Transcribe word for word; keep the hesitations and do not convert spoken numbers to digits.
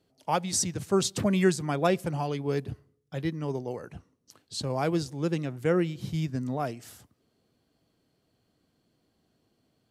obviously the first twenty years of my life in Hollywood, I didn't know the Lord. So I was living a very heathen life.